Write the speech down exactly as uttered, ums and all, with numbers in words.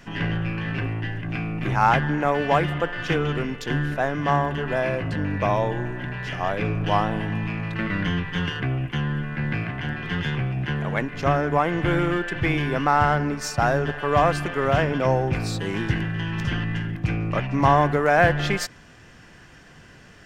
He had no wife but children, two, fair Margaret and Beau, Child Wine. Now when Child Wine grew to be a man, he sailed across the great old sea. But Margaret, she